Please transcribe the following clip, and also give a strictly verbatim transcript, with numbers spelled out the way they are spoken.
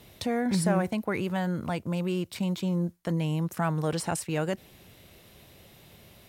Mm-hmm. So I think we're even like maybe changing the name from Lotus House of Yoga